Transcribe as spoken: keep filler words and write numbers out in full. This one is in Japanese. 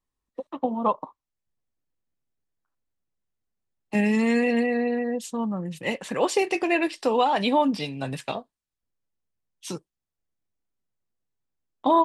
おもろ。ええ、そうなんですね。え、それ教えてくれる人は日本人なんですか？すあ